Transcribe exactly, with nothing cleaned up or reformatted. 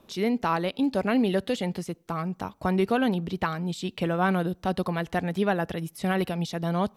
occidentale intorno al milleottocentosettanta, quando i coloni britannici, che lo avevano adottato come alternativa alla tradizionale camicia da notte